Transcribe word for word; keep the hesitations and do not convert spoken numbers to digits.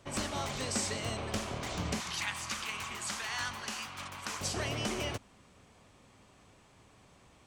Castigate his family for training him.